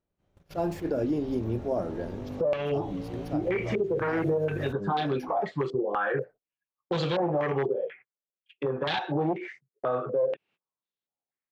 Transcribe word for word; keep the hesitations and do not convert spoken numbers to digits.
山区的印裔尼泊尔人常已经在。The eighteenth of Abib at the time when Christ was alive was a very notable day. In that week, uh, the